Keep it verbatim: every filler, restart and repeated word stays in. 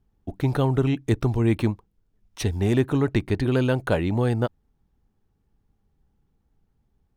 booking കൗണ്ടറിൽ എത്തുമ്പോഴേക്കും ചെന്നൈയിലേക്കുള്ള ടിക്കറ്റുകളെല്ലാം കഴിയുമോ എന്ന